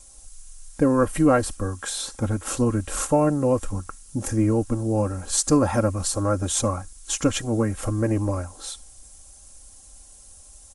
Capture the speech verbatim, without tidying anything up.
There were a few icebergs that had floated far northward into the open water, still ahead of us on either side, stretching away for many miles.